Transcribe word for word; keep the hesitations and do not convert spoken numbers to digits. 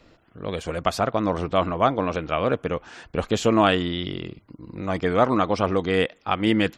lo que suele pasar cuando los resultados no van con los entrenadores, pero, pero es que eso no hay no hay que dudarlo. Una cosa es lo que a mí me,